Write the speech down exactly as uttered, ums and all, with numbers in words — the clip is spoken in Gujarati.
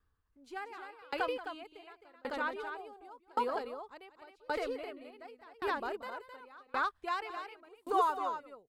જ્યારે આઈટી કંપનીએ તેના કર્મચારીઓનો ઉપયોગ કર્યો અને પછી તેમને દૈતાથી બરતરફ કર્યા ત્યારે મને ગુસ્સો આવ્યો.